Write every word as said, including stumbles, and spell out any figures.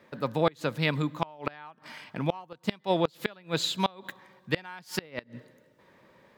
the voice of him who called out, and while the temple was filling with smoke, then I said,